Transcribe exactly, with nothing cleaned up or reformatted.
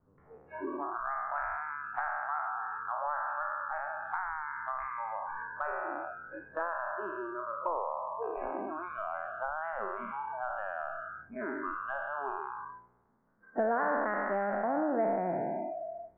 The last